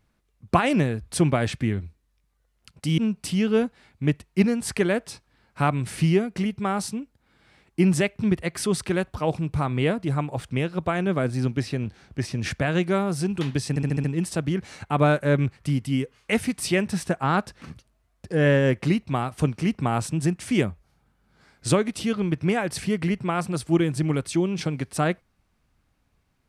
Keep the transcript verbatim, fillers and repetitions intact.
Beine zum Beispiel. Die Tiere mit Innenskelett haben vier Gliedmaßen. Insekten mit Exoskelett brauchen ein paar mehr. Die haben oft mehrere Beine, weil sie so ein bisschen, bisschen sperriger sind und ein bisschen instabil. Aber ähm, die, die effizienteste Art äh, Gliedma- von Gliedmaßen sind vier. Säugetiere mit mehr als vier Gliedmaßen, das wurde in Simulationen schon gezeigt,